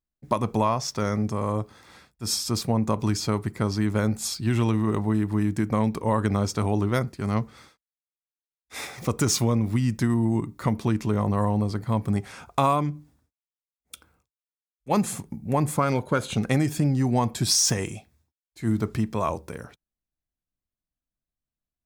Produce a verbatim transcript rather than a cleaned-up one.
but a blast, and uh, this this one doubly so because the events, usually we, we do not organize the whole event, you know. But this one we do completely on our own as a company. Um, one f- one final question. Anything you want to say to the people out there?